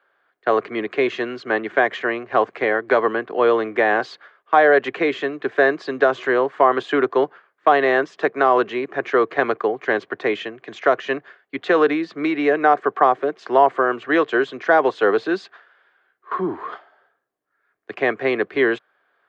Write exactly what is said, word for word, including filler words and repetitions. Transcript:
Telecommunications, manufacturing, healthcare, government, oil and gas, higher education, defense, industrial, pharmaceutical, finance, technology, petrochemical, transportation, construction, utilities, media, not-for-profits, law firms, realtors, and travel services. Whew. The campaign appears